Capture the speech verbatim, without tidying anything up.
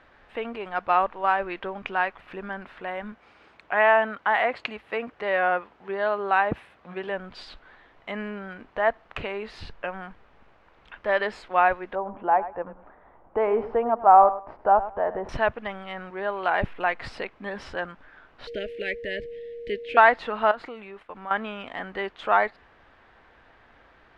thinking about why we don't like Flim and Flam, and I actually think they are real life villains. In that case, um, that is why we don't like them. They sing about stuff that is happening in real life, like sickness and stuff like that. They try to hustle you for money, and they try